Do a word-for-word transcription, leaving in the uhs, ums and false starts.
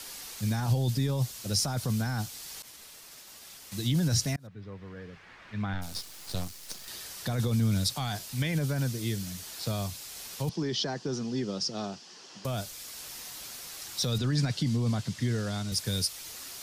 in that whole deal. But aside from that, the, even the stand-up is overrated in my eyes. So, gotta go Nunes. All right, main event of the evening. So, hopefully Shaq doesn't leave us. Uh, but, so the reason I keep moving my computer around is because